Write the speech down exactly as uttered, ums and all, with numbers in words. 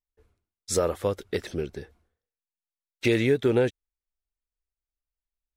zarafat etmirdi. Geriyə dönər